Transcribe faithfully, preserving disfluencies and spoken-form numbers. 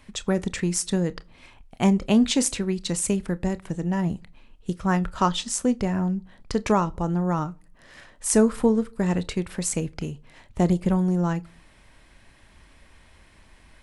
where the tree stood, and anxious to reach a safer bed for the night, he climbed cautiously down to drop on the rock, so full of gratitude for safety that he could only lie